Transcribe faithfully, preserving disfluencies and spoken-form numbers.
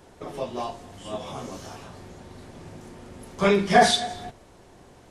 of Allah subhanahu wa ta'ala. Conquest